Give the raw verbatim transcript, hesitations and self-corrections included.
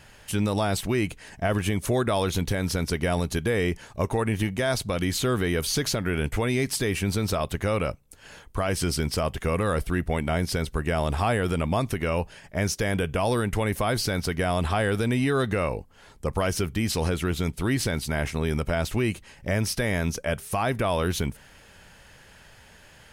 in the last week, averaging four dollars and ten cents a gallon today, according to Gas Buddy's survey of six hundred twenty-eight stations in South Dakota. Prices in South Dakota are three point nine cents per gallon higher than a month ago and stand one dollar and twenty-five cents a gallon higher than a year ago. The price of diesel has risen three cents nationally in the past week and stands at five dollars and